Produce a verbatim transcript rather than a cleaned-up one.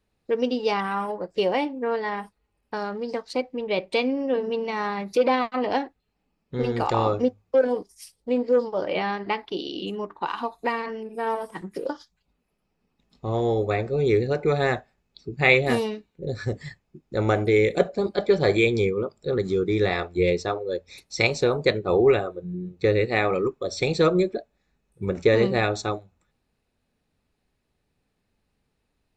rồi mình đi dạo các kiểu ấy, rồi là ờ, mình đọc sách, mình vẽ tranh, rồi mình à, chơi đàn nữa. Mình Ừ, có trời. mình vừa mình vừa mới à, đăng ký một khóa học đàn vào tháng trước. Ồ, bạn có nhiều sở thích quá ha. Cũng hay ha. Ừ. Nhà mình thì ít lắm, ít có thời gian nhiều lắm. Tức là vừa đi làm về xong rồi sáng sớm tranh thủ là mình chơi thể thao là lúc mà sáng sớm nhất đó. Mình chơi thể Ừ. thao xong